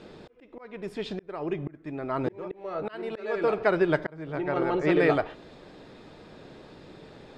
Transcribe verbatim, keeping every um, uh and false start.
ವೈಯಕ್ತಿಕವಾಗಿ ಡಿಸಿಷನ್ ಇದ್ರೆ ಅವ್ರಿಗೆ ಬಿಡ್ತೀನಿ ನಾನು. ನಾನಿಲ್ಲ ಇವತ್ತು ಕರೆದಿಲ್ಲ ಕರೆದಿಲ್ಲ ಇಲ್ಲ ಇಲ್ಲ